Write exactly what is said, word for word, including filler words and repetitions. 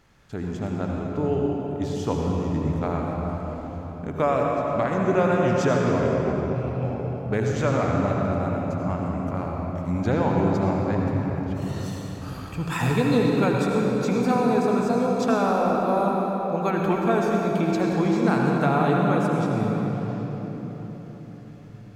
저 인수한다는 또 있을 수 없는 일이니까, 그러니까 마인드라는 유지하기 어렵고 매수자를 안 나타나는 상황이니까 굉장히 어려운 상황이다. 좀 봐야겠네요. 그러니까 지금 지금 상황에서는 쌍용차가 뭔가를 돌파할 수 있는 길이 잘 보이지는 않는다, 이런 말씀이시네요.